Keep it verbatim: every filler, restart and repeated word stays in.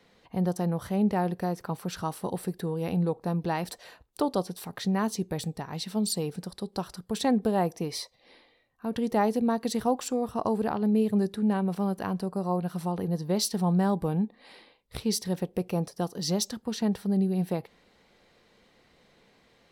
en dat hij nog geen duidelijkheid kan verschaffen of Victoria in lockdown blijft totdat het vaccinatiepercentage van zeventig tot tachtig procent bereikt is. Autoriteiten maken zich ook zorgen over de alarmerende toename van het aantal coronagevallen in het westen van Melbourne. Gisteren werd bekend dat zestig procent van de nieuwe infecties